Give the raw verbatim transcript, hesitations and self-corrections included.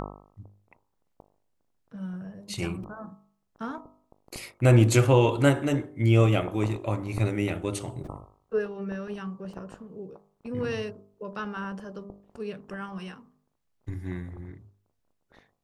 呃，养行，到啊，那你之后，那那你有养过一些？哦，你可能没养过宠物。对，我没有养过小宠物，因嗯为我爸妈他都不养，不让我养。嗯哼，